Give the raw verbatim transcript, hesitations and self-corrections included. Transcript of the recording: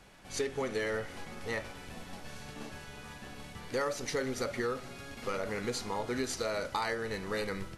Save point there. Yeah. There are some treasures up here, but I'm gonna miss them all. They're just uh, iron and random